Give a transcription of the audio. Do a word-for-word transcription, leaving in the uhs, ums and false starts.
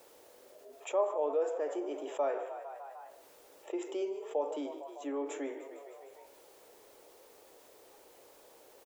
twelve August nineteen eighty-five, fifteen forty oh three.